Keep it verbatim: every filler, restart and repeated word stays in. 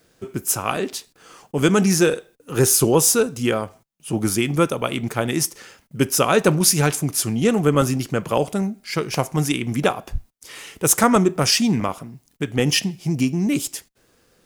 bezahlt. Und wenn man diese Ressource, die ja so gesehen wird, aber eben keine ist, bezahlt, dann muss sie halt funktionieren. Und wenn man sie nicht mehr braucht, dann schafft man sie eben wieder ab. Das kann man mit Maschinen machen, mit Menschen hingegen nicht.